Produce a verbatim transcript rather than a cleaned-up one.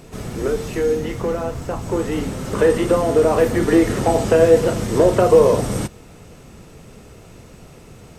Monsieur Nicolas Sarkozy, président de la République française, monte à bord.